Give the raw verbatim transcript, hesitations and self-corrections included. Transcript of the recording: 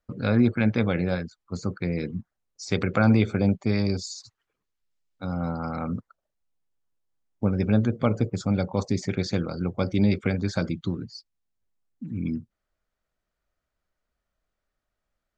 Hay diferentes variedades, puesto que se preparan de diferentes, ah, bueno, diferentes partes que son la costa y sierra y selvas, lo cual tiene diferentes altitudes. Y